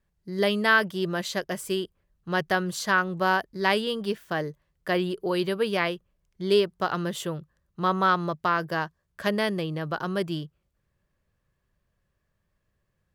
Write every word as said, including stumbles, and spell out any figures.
ꯂꯥꯢꯅꯥꯒꯤ ꯃꯁꯛ ꯑꯁꯤ ꯃꯇꯝ ꯁꯥꯡꯕ ꯂꯥꯌꯦꯡꯒꯤ ꯐꯜ ꯀꯔꯤ ꯑꯣꯢꯔꯕ ꯌꯥꯏ, ꯂꯦꯞꯄ ꯑꯃꯁꯨꯡ ꯃꯃꯥ ꯃꯄꯥꯒ ꯈꯟꯅ ꯅꯩꯅꯕ ꯑꯃꯗꯤ